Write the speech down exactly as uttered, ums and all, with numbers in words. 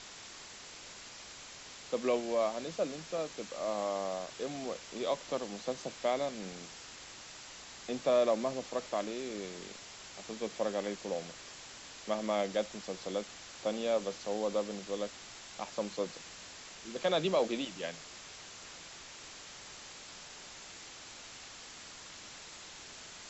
طب لو هنسأل ان انت تبقى ايه م... ايه اكتر مسلسل فعلا انت لو مهما اتفرجت عليه هتفضل تتفرج عليه طول عمرك، مهما جت مسلسلات تانية بس هو ده بالنسبة لك احسن مسلسل، اذا كان قديم او جديد يعني.